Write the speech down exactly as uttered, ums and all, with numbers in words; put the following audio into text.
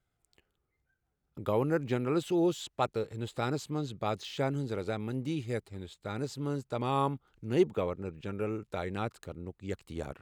Governor generals اوس پتہٕ ہندوستانس منٛز بادشاہن ہنٛز رضامندی ہیتھ ہندوستانس منٛز تمام نٲیب گورنر جنرل تعینات کرنُک یختیار۔